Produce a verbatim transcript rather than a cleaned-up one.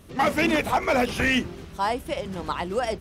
ما فيني اتحمل هالشي. خايفة انه مع الوقت